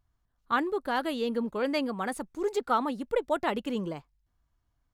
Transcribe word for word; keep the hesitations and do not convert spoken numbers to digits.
அன்புக்காக ஏங்கும் குழந்தைங்க மனச புரிஞ்சுக்காம இப்படி போட்டு அடிக்கறீங்களே.